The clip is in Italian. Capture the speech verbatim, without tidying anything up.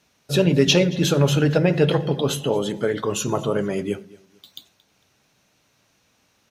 Installazioni decenti sono solitamente troppo costosi per il consumatore medio.